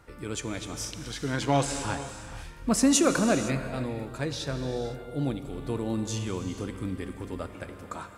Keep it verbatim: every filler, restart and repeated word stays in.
よろしくお願いします。よろしくお願いします。はい。まあ、先週はかなりね、あの会社の主にこうドローン事業に取り組んでいることだったりとか、